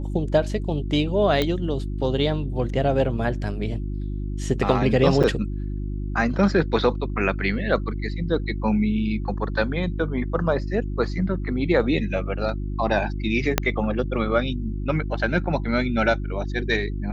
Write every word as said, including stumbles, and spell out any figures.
juntarse contigo, a ellos los podrían voltear a ver mal también. Se te Ah, complicaría entonces, mucho. ah, entonces pues opto por la primera, porque siento que con mi comportamiento, mi forma de ser, pues siento que me iría bien, la verdad. Ahora, si dices que con el otro me van a, no me, o sea, no es como que me van a ignorar, pero va a ser de,